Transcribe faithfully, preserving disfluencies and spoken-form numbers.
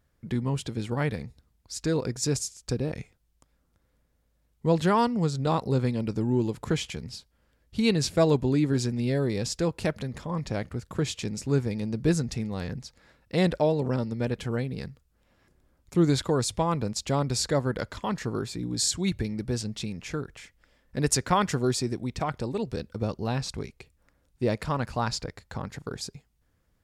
do most of his writing, still exists today. While John was not living under the rule of Christians, he and his fellow believers in the area still kept in contact with Christians living in the Byzantine lands and all around the Mediterranean. Through this correspondence, John discovered a controversy was sweeping the Byzantine church, and it's a controversy that we talked a little bit about last week, the iconoclastic controversy.